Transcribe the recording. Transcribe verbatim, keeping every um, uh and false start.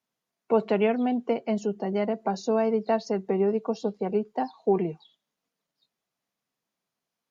Posteriormente, en sus talleres pasó a editarse el periódico socialista "Julio".